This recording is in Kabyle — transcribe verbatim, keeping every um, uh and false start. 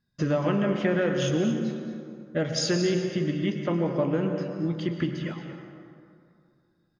daɣen amek ara rzumt ar tsanayt tilellit tamaḍalent Wikipidya.